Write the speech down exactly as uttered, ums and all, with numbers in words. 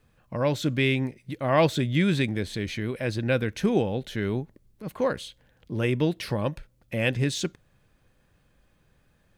are also being are also using this issue as another tool to, of course, label Trump and his support.